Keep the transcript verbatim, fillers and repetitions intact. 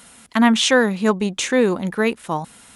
And I'm sure he'll be true and grateful.